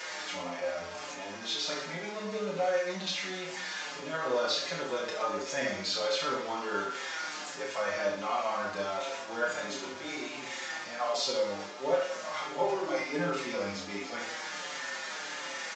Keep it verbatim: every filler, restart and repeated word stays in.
That's what I have. And it's just like, maybe a little bit of the diet industry, but nevertheless, it could have led to other things. So I sort of wonder if I had not honored that, where things would be, and also what what would my inner feelings be? Like,